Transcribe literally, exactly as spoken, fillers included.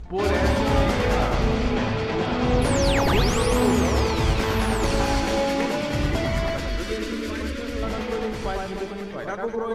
Por essa